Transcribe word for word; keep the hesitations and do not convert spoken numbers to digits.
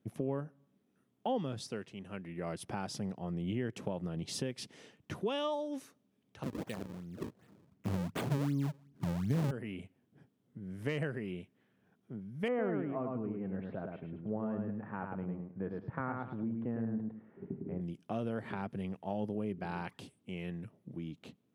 for almost thirteen hundred yards passing on the year, twelve ninety-six, twelve touchdowns, and two very, very, very ugly interceptions. One happening this past weekend and the other happening all the way back in week